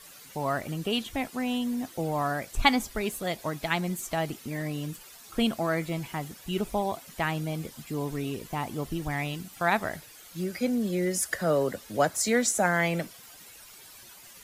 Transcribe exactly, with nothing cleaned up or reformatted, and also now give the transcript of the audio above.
for an engagement ring or tennis bracelet or diamond stud earrings, Clean Origin has beautiful diamond jewelry that you'll be wearing forever. You can use code What's Your Sign